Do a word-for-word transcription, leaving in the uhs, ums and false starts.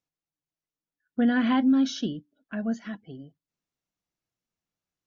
When I had my sheep, I was happy.